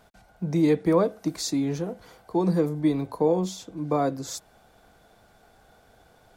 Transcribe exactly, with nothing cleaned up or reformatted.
The epileptic seizure could have been caused by the